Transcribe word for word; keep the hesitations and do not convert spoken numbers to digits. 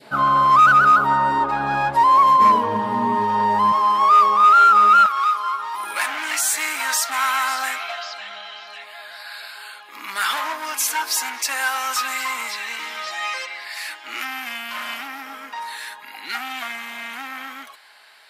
I see you smiling, my whole world stops and tells me mm-hmm. Mm-hmm.